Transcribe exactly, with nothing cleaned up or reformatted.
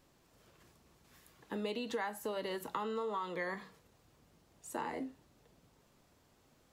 a midi dress, so it is on the longer side.